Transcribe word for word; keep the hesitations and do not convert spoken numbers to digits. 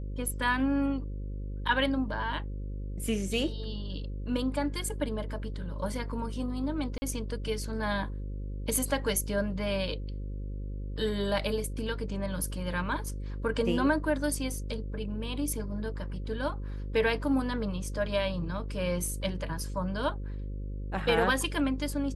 que están, abren un bar. Sí, sí, sí. Y me encanta ese primer capítulo, o sea, como genuinamente siento que es una, es esta cuestión de la, el estilo que tienen los K-dramas, porque sí. no me acuerdo si es el primer y segundo capítulo, pero hay como una mini historia ahí, ¿no? Que es el trasfondo, Ajá. pero básicamente es una